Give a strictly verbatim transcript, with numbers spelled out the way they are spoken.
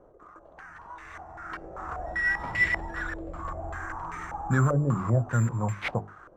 Nu har nyheten nått Stockholm.